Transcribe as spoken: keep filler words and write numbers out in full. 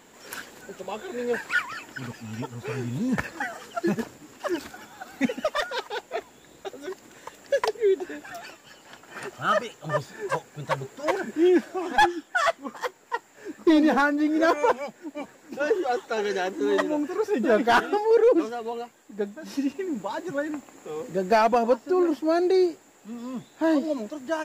Kebakar nih. Udah kiri rasa ini. Tapi kok pintar betul. Ini anjing ini apa? Astaga jatuh ini. Ngomong terus aja kamu Rus. Enggak usah bohong lah. Gagak sini bajir lah ini. Gagabah betul Rus mandi. Heeh. Ngomong terus